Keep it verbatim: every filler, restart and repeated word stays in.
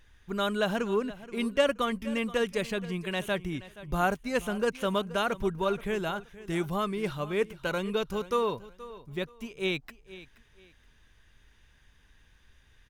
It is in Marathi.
लेबनॉनला हरवून इंटरकॉन्टिनेंटल चषक जिंकण्यासाठी भारतीय संघ चमकदार फुटबॉल खेळला तेव्हा मी हवेत तरंगत होतो. व्यक्ती एक